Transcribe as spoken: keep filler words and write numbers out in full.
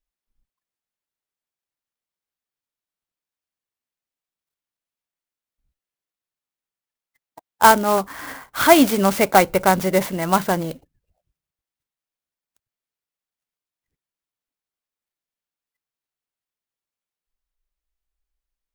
あの、ハイジの世界って感じですね、まさに。